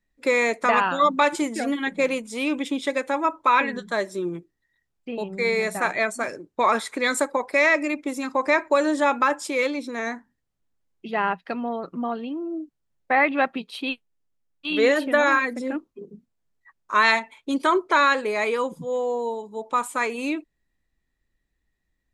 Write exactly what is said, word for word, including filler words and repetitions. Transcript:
Porque tava tão Dá. Então, abatidinho naquele dia, o bichinho chega, tava pálido, sim, tadinho. sim, Porque menina, essa, dá. essa, as crianças, qualquer gripezinha, qualquer coisa já bate eles, né? Já fica mo- molinho, perde o apetite, nossa, Verdade. cansa. Ah, então tá, Lê. Aí eu vou, vou passar aí